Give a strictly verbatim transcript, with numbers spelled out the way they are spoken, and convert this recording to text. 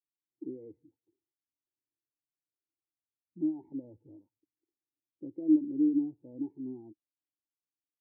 ويعيش ما أحلاك يا رب. تكلم إلينا فنحن